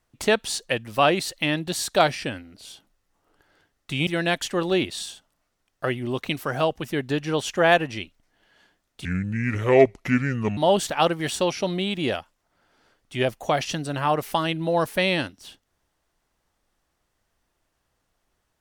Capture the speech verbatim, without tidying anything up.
Tips, advice, and discussions. Do you need your next release? Are you looking for help with your digital strategy? Do you need help getting the most out of your social media? Do you have questions on how to find more fans?